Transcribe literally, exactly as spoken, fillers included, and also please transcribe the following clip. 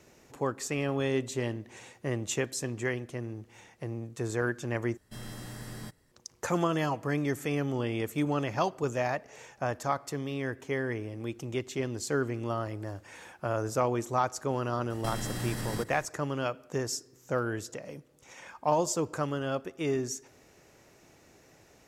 pork sandwich and, and chips and drink and, and dessert and everything. Come on out, bring your family. If you want to help with that, uh, talk to me or Carrie, and we can get you in the serving line. Uh, uh, there's always lots going on and lots of people, but that's coming up this Thursday. Also coming up is